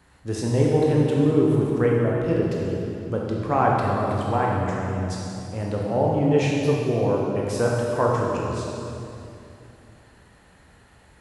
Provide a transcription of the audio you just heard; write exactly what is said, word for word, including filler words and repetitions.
This enabled him to move with great rapidity, but deprived him of his wagon trains and of all munitions of war except cartridges.